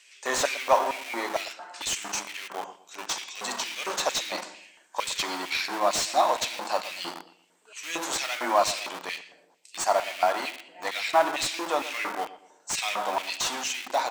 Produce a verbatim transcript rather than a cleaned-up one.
대상과 우리가 기술 중이려고 그렇지 거짓 증거를 찾으매 거짓 증인이 많이 왔으나 얻지 못하더니 후에 두 사람이 와서 이르되 이 사람의 말이 내가 하나님의 성전을 열고 사흘 동안에 지을 수 있다